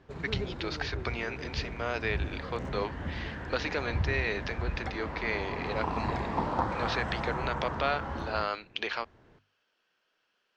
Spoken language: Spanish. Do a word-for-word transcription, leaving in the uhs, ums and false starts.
pequeñitos que se ponían encima del hot dog. Básicamente tengo entendido que era como, no sé, picar una papa, la dejaban